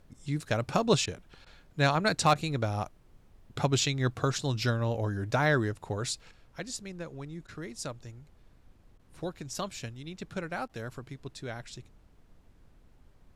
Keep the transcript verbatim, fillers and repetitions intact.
you've got to publish it. Now, I'm not talking about publishing your personal journal or your diary, of course. I just mean that when you create something for consumption, you need to put it out there for people to actually